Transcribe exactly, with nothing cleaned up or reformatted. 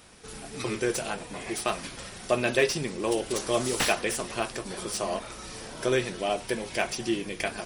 คอมพิวเตอร์จะอ่านออกมาให้ฟังตอนนั้นได้ที่หนึ่งโลกแล้วก็มีโอกาสได้สัมภาษณ์กับ Microsoft ก็เลยเห็นว่าเป็นโอกาสที่ดีในการหา